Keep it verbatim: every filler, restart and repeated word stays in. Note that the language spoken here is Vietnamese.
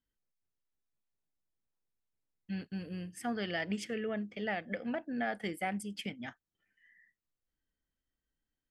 Ừ, ừ, ừ. Xong rồi là đi chơi luôn, thế là đỡ mất ờ, thời gian di chuyển nhỉ.